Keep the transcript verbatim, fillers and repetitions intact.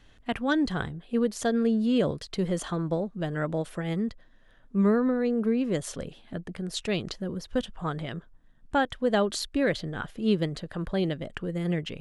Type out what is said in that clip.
At one time he would suddenly yield to his humble, venerable friend, murmuring grievously at the constraint that was put upon him, but without spirit enough even to complain of it with energy.